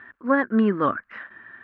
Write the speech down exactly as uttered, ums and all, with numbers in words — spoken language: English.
Let me look.